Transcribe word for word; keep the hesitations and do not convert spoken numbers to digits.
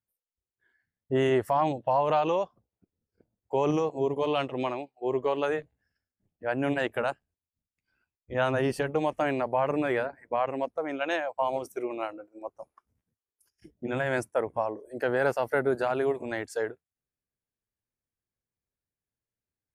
ఈ ఫామ్ పావురాలు, కోళ్ళు, ఊరుకోళ్ళు అంటారు మనం, ఊరుకోళ్ళది ఇవన్నీ ఉన్నాయి ఇక్కడ. ఈ షెడ్ మొత్తం ఇన్న బార్డర్ ఉన్నది కదా, ఈ బార్డర్ మొత్తం ఇంట్లోనే ఫామ్ హౌస్ తిరుగున్నాడు మొత్తం. ఇంట్లోనే వేస్తారు పాలు. ఇంకా వేరే సపరేట్ జాలి కూడా ఉన్నాయి ఇటు సైడ్.